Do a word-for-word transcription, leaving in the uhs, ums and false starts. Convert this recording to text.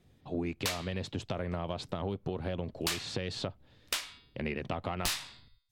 huikeaa menestystarinaa vastaan huippu-urheilun kulisseissa ja niiden takana.